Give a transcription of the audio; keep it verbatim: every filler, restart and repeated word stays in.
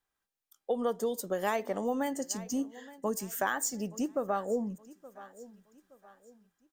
om dat doel te bereiken. En op het moment dat je die motivatie, die diepe waarom